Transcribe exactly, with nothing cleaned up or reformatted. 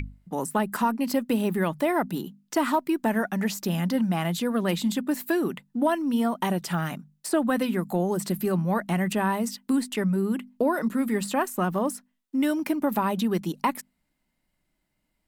like cognitive behavioral therapy to help you better understand and manage your relationship with food, one meal at a time. So whether your goal is to feel more energized, boost your mood, or improve your stress levels, Noom can provide you with the X.